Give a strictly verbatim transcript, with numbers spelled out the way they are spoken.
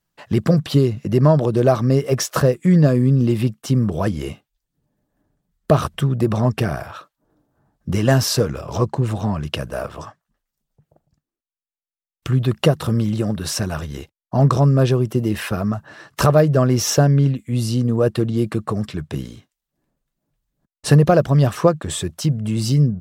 Les pompiers et des membres de l'armée extraient une à une les victimes broyées. Partout des brancards, des linceuls recouvrant les cadavres. Plus de quatre millions de salariés, en grande majorité des femmes, travaillent dans les cinq mille usines ou ateliers que compte le pays. Ce n'est pas la première fois que ce type d'usine